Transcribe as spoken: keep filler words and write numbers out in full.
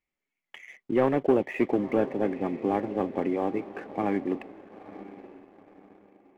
Hi ha una col·lecció completa d'exemplars del periòdic a la biblioteca.